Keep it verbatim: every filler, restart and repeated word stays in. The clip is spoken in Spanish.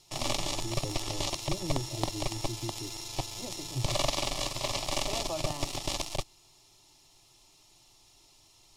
No importa.